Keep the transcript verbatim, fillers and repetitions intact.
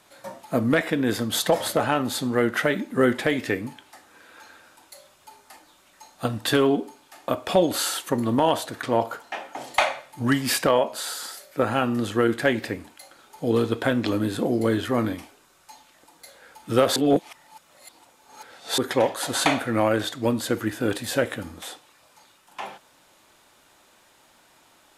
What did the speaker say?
a mechanism stops the hands from rotate, rotating until a pulse from the master clock restarts the hands rotating, although the pendulum is always running. Thus all the clocks are synchronized once every thirty seconds.